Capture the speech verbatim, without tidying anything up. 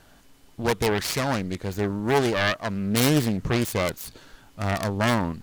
what they were showing, because they really are amazing presets uh, alone.